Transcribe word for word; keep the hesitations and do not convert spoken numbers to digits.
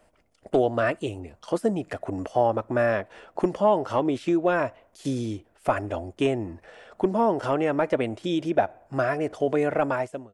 ตัวมาร์กเองเนี่ยเขาสนิทกับคุณพ่อมากๆคุณพ่อของเขามีชื่อว่าคีฟานดองเกนคุณพ่อของเขาเนี่ยมักจะเป็นที่ที่แบบมาร์กเนี่ยโทรไประบายเสมอ